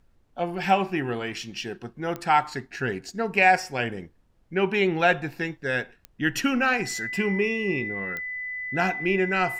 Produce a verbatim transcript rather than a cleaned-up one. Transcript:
a healthy relationship with no toxic traits, no gaslighting, no being led to think that you're too nice or too mean or not mean enough